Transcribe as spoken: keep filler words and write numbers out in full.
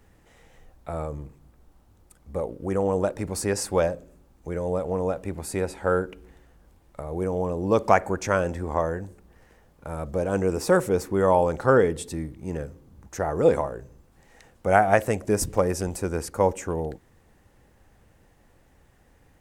Um, but we don't want to let people see us sweat. We don't let, want to let people see us hurt. Uh, we don't want to look like we're trying too hard. Uh, but under the surface, we're all encouraged to, you know, try really hard. But I, I think this plays into this cultural